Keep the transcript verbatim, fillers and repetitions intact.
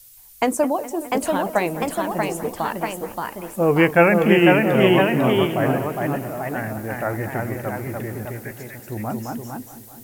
And so what does the time frame and time frame look like? So we are currently in the pilot and we are targeting two months.